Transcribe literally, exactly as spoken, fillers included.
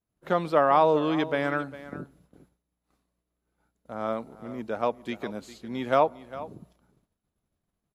comes our Hallelujah banner. Uh, we need to help Deaconess. You need help?